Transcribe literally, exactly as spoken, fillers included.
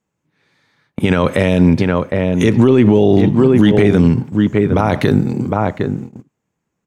You know, and you know, and it really will it really repay will them repay them back and back and